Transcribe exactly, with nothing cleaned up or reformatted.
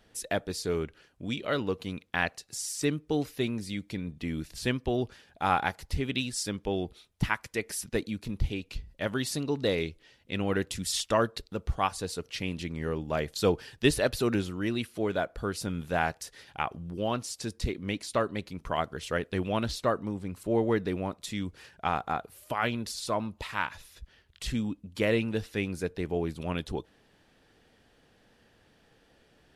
This episode, we are looking at simple things you can do, simple uh, activities, simple tactics that you can take every single day in order to start the process of changing your life. So this episode is really for that person that uh, wants to take, make start making progress, right? They want to start moving forward. They want to uh, uh, find some path to getting the things that they've always wanted to accomplish.